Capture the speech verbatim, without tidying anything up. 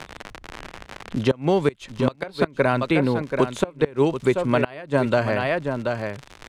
ਜੰਮੂ ਵਿੱਚ ਮਕਰ ਸੰਕ੍ਰਾਂਤੀ ਨੂੰ ਉਤਸਵ ਦੇ ਰੂਪ ਵਿੱਚ ਮਨਾਇਆ ਜਾਂਦਾ ਹੈ।